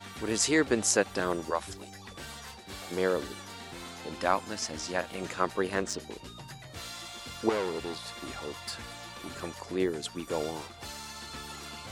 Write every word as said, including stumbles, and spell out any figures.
What has here been set down roughly, merely, and doubtless as yet incomprehensibly, will, it is to be hoped, become clear as we go on.